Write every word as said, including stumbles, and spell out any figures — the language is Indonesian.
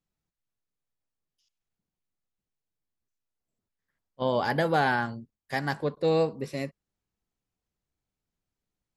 Oh, ada Bang. Kan aku tuh biasanya